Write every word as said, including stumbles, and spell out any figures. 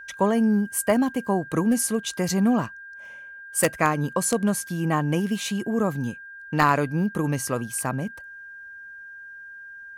Školení s tématikou Průmyslu čtyři tečka nula. Setkání osobností na nejvyšší úrovni. Národní průmyslový summit.